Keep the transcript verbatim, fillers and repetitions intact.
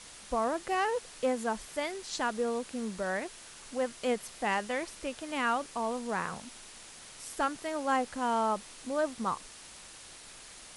Borogoth is a thin, shabby-looking bird with its feathers sticking out all around, something like a live moth.